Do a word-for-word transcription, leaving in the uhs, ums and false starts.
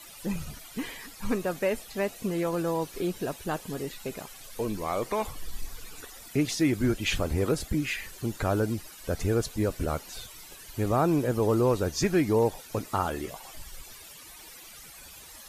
Und der bestschwätzende Jolo ob Efler Plattmoddeschweger. Und Walter? Ich sehe würdig von Heresbisch und Kallen das Heresbier platt. Wir waren in Everolo seit sieben Jahren und all Jahr.